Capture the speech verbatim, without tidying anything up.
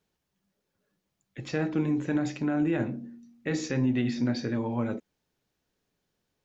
Etxeratu nintzen azken aldian, ez zen nire izenaz ere gogoratzen.